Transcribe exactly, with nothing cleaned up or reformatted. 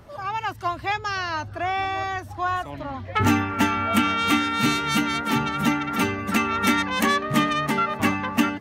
Vámonos con Gema, tres, cuatro. Son...